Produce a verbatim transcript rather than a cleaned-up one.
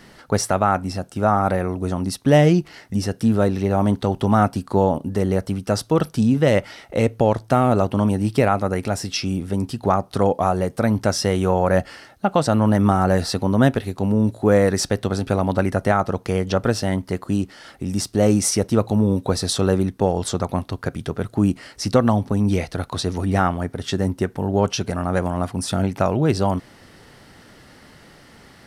Questa va a disattivare l'Always On Display, disattiva il rilevamento automatico delle attività sportive e porta l'autonomia dichiarata dai classici ventiquattro alle trentasei ore. La cosa non è male secondo me, perché comunque rispetto per esempio alla modalità teatro che è già presente, qui il display si attiva comunque se sollevi il polso, da quanto ho capito, per cui si torna un po' indietro, ecco, se vogliamo, ai precedenti Apple Watch che non avevano la funzionalità Always On.